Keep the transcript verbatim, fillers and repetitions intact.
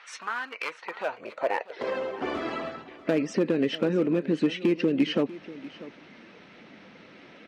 ریسمان افتتاح می کند. رئیس دانشگاه علوم پزشکی جندی شاپ